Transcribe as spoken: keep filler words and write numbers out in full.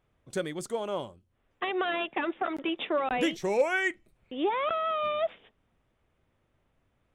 Tell me, what's going on? Hi, Mike. I'm from Detroit. Detroit? Yes.